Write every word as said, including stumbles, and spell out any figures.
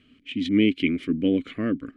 She's making for Bullock Harbor.